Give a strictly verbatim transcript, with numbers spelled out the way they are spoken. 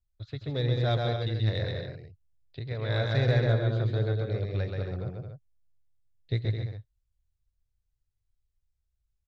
उसी की मेरे हिसाब से चीज है यार। ठीक है, मैं ऐसे ही रैंडमली सब जगह तो नहीं अप्लाई करूंगा। ठीक है।